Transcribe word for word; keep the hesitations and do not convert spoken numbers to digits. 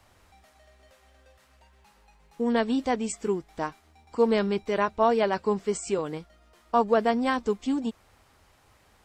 Una vita distrutta. Come ammetterà poi alla confessione. Ho guadagnato più di